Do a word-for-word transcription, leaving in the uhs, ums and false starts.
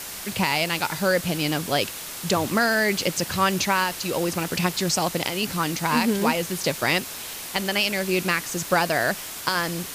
Okay. And I got her opinion of like, don't merge. It's a contract. You always want to protect yourself in any contract. Mm-hmm. Why is this different? And then I interviewed Max's brother. Um,